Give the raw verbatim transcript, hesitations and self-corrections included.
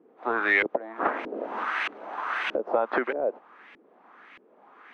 For the opening. That's not too bad.